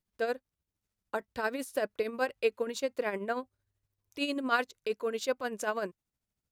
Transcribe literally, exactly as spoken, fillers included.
तर, अठ्ठावीस सप्टेंबर एकुणशें त्र्याण्णव, तीन मार्च एकुणशें पंचावन